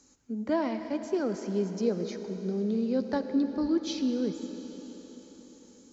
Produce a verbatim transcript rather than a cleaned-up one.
Да, я хотела съесть девочку, но у нее так не получилось.